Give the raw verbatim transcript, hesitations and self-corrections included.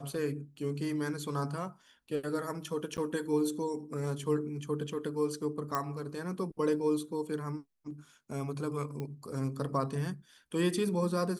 से, क्योंकि मैंने सुना था कि अगर हम छोटे छोटे गोल्स को अ, छो, छोटे छोटे गोल्स के ऊपर काम करते हैं ना, तो बड़े गोल्स को फिर हम अ, मतलब अ, कर पाते हैं। तो ये चीज़ बहुत ज़्यादा